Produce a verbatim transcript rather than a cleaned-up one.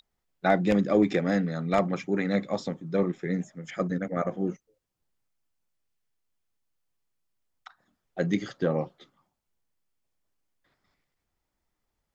لاعب جامد قوي كمان، يعني لاعب مشهور هناك اصلا في الدوري الفرنسي، مفيش حد هناك ما يعرفوش. اديك اختيارات.